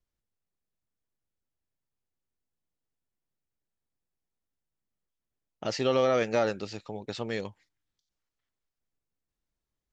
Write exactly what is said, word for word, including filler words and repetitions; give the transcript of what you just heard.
Así lo logra vengar, entonces como que es su amigo.